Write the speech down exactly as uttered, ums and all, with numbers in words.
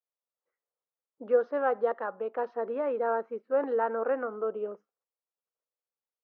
Joseba Jaka beka saria irabazi zuen lan horren ondorioz.